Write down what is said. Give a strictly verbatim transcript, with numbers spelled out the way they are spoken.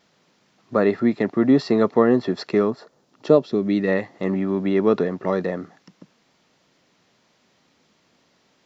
but if we can produce Singaporeans with skills jobs will be there and we will be able to employ them